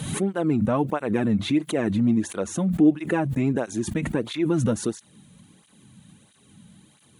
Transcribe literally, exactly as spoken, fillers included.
fundamental para garantir que a administração pública atenda às expectativas da sociedade.